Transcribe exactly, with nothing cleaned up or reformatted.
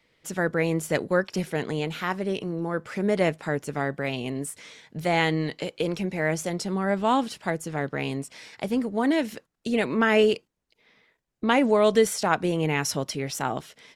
of our brains that work differently and having more primitive parts of our brains than in comparison to more evolved parts of our brains. I think one of, you know, my my world is stop being an asshole to yourself.